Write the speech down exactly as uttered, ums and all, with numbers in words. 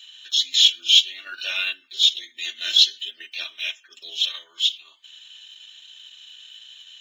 Eastern Standard Time. Just leave me a message and we come after those hours and I'll